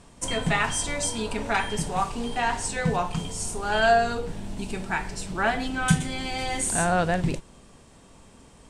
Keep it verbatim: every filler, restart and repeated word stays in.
Go faster so you can practice walking faster, walking slow. You can practice running on this. Oh, that'd be